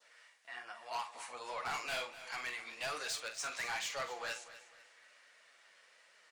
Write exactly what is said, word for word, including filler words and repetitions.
and uh, walk before the Lord. I don't know how many of you know this, but something I struggle with